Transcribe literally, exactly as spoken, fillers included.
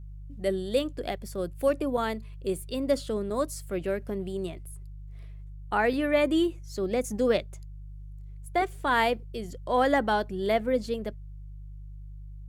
The link to episode forty-one is in the show notes for your convenience. Are you ready? So let's do it. Step five is all about leveraging the